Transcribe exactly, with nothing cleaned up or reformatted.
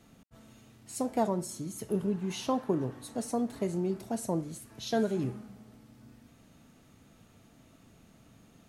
cent quarante-six rue du Champ Colomb, soixante-treize mille trois cent dix Chandrieux.